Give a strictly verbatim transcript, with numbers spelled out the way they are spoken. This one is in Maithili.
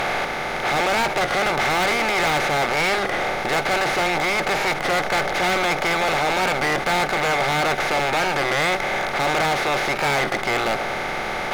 हमरा तखन भारी निराशा भेल जखन संगीत शिक्षक कक्षा में केवल हमर बेटाक व्यवहारक संबंध में हमरा सँ शिकायत केलक।